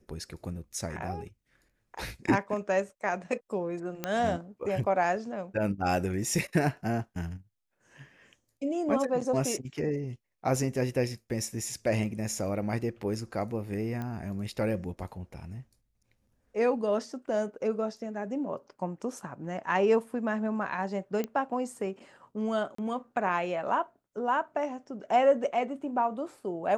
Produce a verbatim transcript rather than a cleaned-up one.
depois que eu, quando eu saí Ah, dali. acontece cada coisa. Não, tenha coragem, não. Danado, viu? Menino, Mas uma é vez eu bom fiz. assim que a gente, a gente, a gente pensa desses perrengues nessa hora, mas depois o cabo vê, ah, é uma história boa pra contar, né? Eu gosto tanto, eu gosto de andar de moto, como tu sabe, né? Aí eu fui mais meu, ma- a gente doido para conhecer uma, uma praia lá, lá perto, era de, é de Timbal do Sul, é